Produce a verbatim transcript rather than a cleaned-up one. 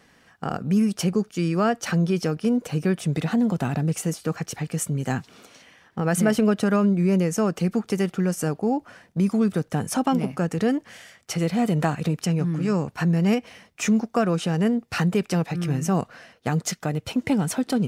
미 제국주의와 장기적인 대결 준비를 하는 거다라는 메시지도 같이 밝혔습니다. 어, 말씀하신 네. 것처럼 유엔에서 대북 제재를 둘러싸고 미국을 비롯한 서방 네. 국가들은 제재를 해야 된다 이런 입장이었고요. 음. 반면에 중국과 러시아는 반대 입장을 밝히면서 음. 양측 간의 팽팽한 설전이